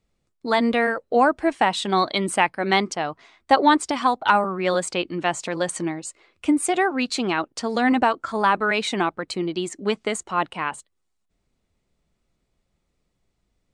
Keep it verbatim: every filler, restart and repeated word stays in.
lender, or professional in Sacramento that wants to help our real estate investor listeners, consider reaching out to learn about collaboration opportunities with this podcast.